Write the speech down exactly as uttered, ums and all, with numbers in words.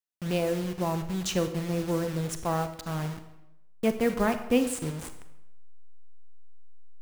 merry, romping children they were in those far-off times, yet their bright faces,